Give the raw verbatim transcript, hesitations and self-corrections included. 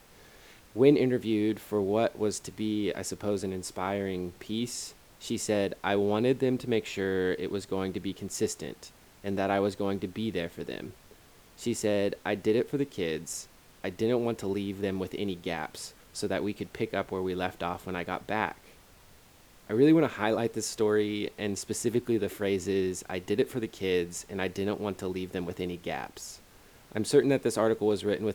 When interviewed for what was to be, I suppose, an inspiring piece, she said, "I wanted them to make sure it was going to be consistent and that I was going to be there for them." She said, "I did it for the kids. I didn't want to leave them with any gaps so that we could pick up where we left off when I got back." I really want to highlight this story and specifically the phrases, "I did it for the kids and I didn't want to leave them with any gaps." I'm certain that this article was written with